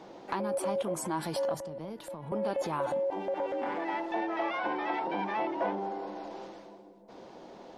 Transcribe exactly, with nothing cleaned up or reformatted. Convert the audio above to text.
Einer Zeitungsnachricht aus der Welt vor hundert Jahren.